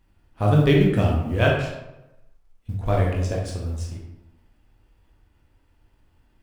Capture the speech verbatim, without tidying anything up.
Haven't they begun yet? Inquired His Excellency.